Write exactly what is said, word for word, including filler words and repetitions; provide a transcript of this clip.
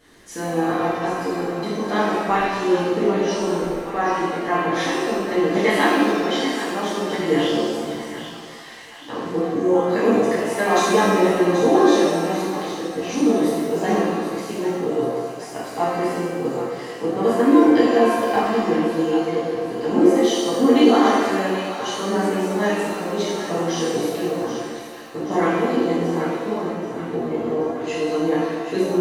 Це от, от депутаты партии «Революционной партии Петра Порошенко», хотя сами Порошенко сказал, что он поддерживает. Вот, но он сказал, что я, наверное, тоже, но я все-таки поддержу, но если занял сильный ставкой сильный года. Вот, но в основном это определенная мысль, что, ну, либо от, что у нас называется в кавычках хорошие русские ложи. Вот пора будет, я не знаю, кто, не помню, но почему-то у меня